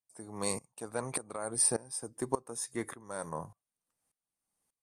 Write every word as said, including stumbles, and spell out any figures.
στιγμή και δεν κεντράρισε σε τίποτα συγκεκριμένο.